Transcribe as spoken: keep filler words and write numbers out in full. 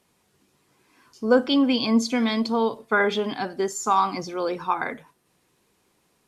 Looking the instrumental version of this song is really hard.